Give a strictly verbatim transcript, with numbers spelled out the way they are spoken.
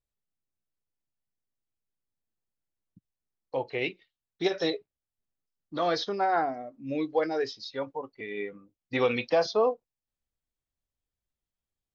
Ok, fíjate, no, es una muy buena decisión porque, digo, en mi caso,